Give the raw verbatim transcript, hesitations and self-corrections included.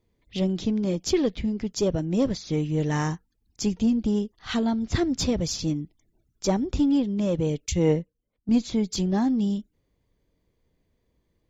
랑킴네 찔러 튕규 제바 매바 쇠유라 직딘디 할람 참 체바신 잠팅일 네베 트 미츠 징나니